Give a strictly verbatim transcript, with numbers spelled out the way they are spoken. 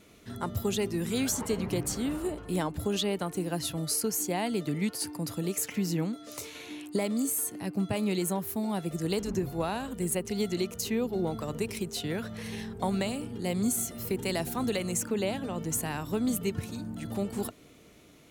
Un projet de réussite éducative et un projet d'intégration sociale et de lutte contre l'exclusion. La Miss accompagne les enfants avec de l'aide aux devoirs, des ateliers de lecture ou encore d'écriture. En mai, la Miss fêtait la fin de l'année scolaire lors de sa remise des prix du concours